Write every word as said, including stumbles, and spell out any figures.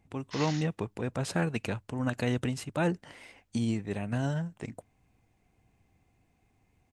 por Colombia, pues puede pasar de que vas por una calle principal y de la nada te